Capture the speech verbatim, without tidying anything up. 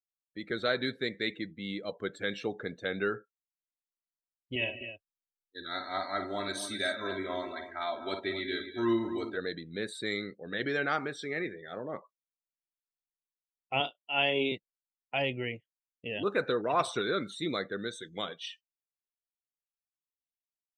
because I do think they could be a potential contender. Yeah, yeah. And I, I want to see that early on, like how what they need to improve, what they're maybe missing, or maybe they're not missing anything. I don't know. I I I agree. Yeah. Look at their roster; it doesn't seem like they're missing much.